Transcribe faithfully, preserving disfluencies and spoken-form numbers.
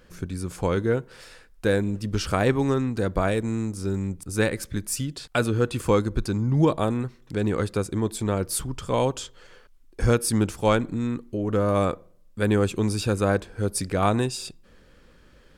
für diese Folge. Denn die Beschreibungen der beiden sind sehr explizit. Also hört die Folge bitte nur an, wenn ihr euch das emotional zutraut. Hört sie mit Freunden oder wenn ihr euch unsicher seid, hört sie gar nicht.